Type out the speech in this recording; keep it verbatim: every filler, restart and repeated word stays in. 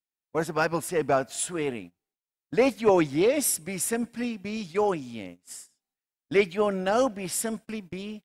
What does the Bible say about swearing? Let your yes be simply be your yes. Let your no be simply be